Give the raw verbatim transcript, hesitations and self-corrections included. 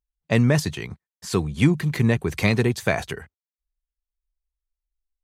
and messaging so you can connect with candidates faster.